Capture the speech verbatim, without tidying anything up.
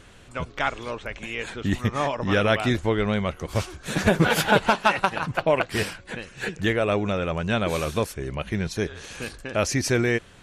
Don Carlos, aquí esto es un honor. Y Araquis porque no hay más cojones. Porque llega a la una de la mañana o a las doce, imagínense. Así se lee.